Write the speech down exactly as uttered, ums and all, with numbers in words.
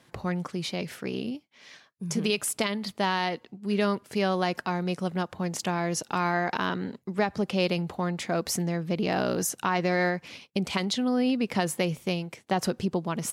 porn cliche free. Mm-hmm. To the extent that we don't feel like our Make Love Not Porn stars are um, replicating porn tropes in their videos, either intentionally because they think that's what people want to